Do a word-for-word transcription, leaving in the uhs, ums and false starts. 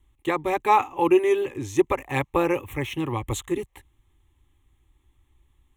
کیٛاہ بہٕ ہٮ۪کا اوڈونِل زِپر اییر فرٛٮ۪شنر واپس کٔرِتھ؟